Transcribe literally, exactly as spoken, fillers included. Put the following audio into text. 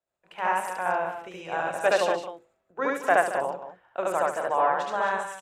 cast of the uh, special Roots Festival, Ozarks at Large, last